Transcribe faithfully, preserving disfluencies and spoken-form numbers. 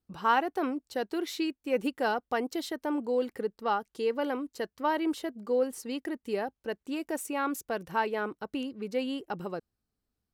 भारतं चतुर्शीत्यधिक पञ्चशतं गोल् कृत्वा केवलं चत्वारिंशत् गोल् स्वीकृत्य प्रत्येकस्यां स्पर्धायाम् अपि विजयि अभवत्।